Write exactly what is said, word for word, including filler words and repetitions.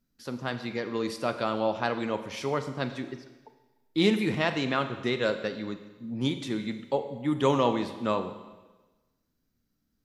Sometimes you get really stuck on, well, how do we know for sure? Sometimes you, it's, even if you had the amount of data that you would need to, you, you don't always know